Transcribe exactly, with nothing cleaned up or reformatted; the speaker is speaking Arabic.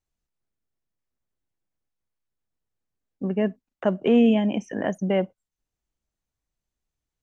بجد؟ طب ايه يعني اس الاسباب؟